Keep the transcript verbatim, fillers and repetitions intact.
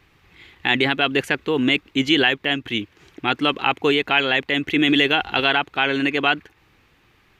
and यहाँ पे आप देख सकते हो make easy life time free, मतलब आपको ये कार्ड लाइफ टाइम फ्री में मिलेगा अगर आप कार्ड लेने के बाद